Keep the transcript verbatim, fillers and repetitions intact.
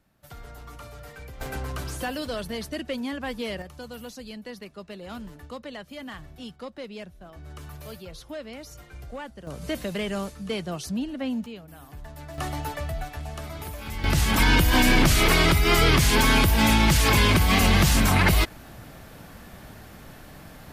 Saludos de Esther Peñal Bayer, todos los oyentes de COPE León, COPE Laciana y COPE Bierzo. Hoy es jueves cuatro de febrero de dos mil veintiuno.